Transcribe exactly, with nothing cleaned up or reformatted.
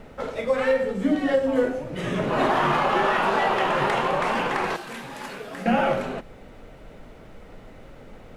Ik hoor even een duwtje in de lucht. Nou.